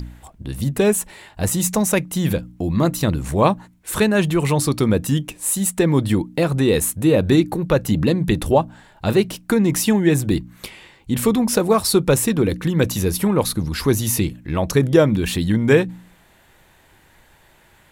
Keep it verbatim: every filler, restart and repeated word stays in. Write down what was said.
de vitesse, assistance active au maintien de voix, freinage d'urgence automatique, système audio R D S D A B compatible M P trois avec connexion U S B. Il faut donc savoir se passer de la climatisation lorsque vous choisissez l'entrée de gamme de chez Hyundai.